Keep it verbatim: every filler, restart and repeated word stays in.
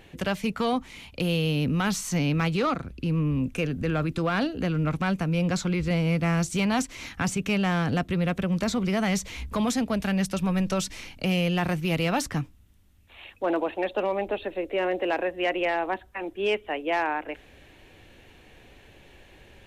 tráfico eh, más eh, mayor y, que de lo habitual, de lo normal, también gasolineras llenas. Así que la, la primera pregunta es obligada, es ¿cómo se encuentra en estos momentos eh, la red viaria vasca? Bueno, pues en estos momentos efectivamente la red viaria vasca empieza ya a